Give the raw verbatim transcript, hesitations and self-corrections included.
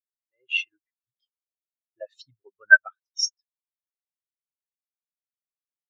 naît chez le public la fibre bonapartiste.